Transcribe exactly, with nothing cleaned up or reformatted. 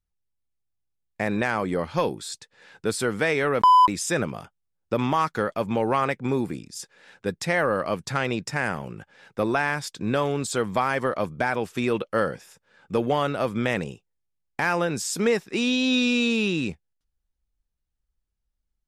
And now your host, the surveyor of cinema, the mocker of moronic movies, the terror of Tiny Town, the last known survivor of Battlefield Earth, the one of many, Alan Smith-y!